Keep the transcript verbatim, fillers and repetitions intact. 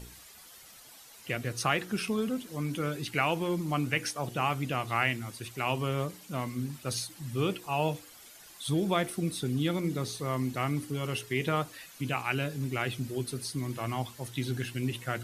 ja, der Zeit geschuldet und äh, ich glaube, man wächst auch da wieder rein. Also ich glaube, ähm, das wird auch so weit funktionieren, dass ähm, dann früher oder später wieder alle im gleichen Boot sitzen und dann auch auf diese Geschwindigkeit